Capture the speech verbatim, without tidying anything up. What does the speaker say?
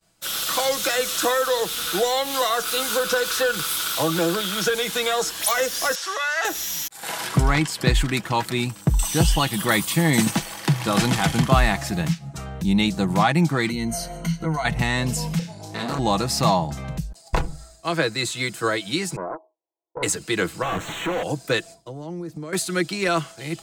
Colgate Total, long-lasting protection. I'll never use anything else, I, I swear. Great specialty coffee, just like a great tune, doesn't happen by accident. You need the right ingredients, the right hands, and a lot of soul. I've had this ute for eight years now. It's a bit of rough, sure, but along with most of my gear, it